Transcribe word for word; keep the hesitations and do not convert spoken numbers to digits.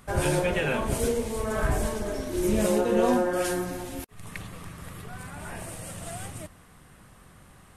Duduk aja dah. Iya, betul dong.